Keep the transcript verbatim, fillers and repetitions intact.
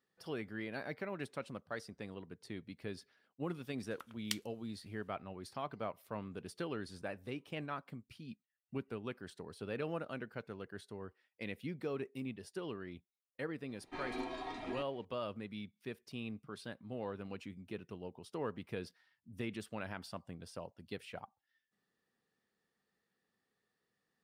totally agree. And I, I kind of want to just touch on the pricing thing a little bit too, because one of the things that we always hear about and always talk about from the distillers is that they cannot compete with the liquor store. So they don't want to undercut their liquor store. And if you go to any distillery, everything is priced well above maybe fifteen percent more than what you can get at the local store, because they just want to have something to sell at the gift shop.